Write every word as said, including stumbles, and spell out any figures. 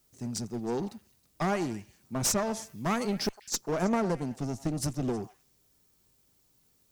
things of the world, that is, myself, my interests, or am I living for the things of the Lord?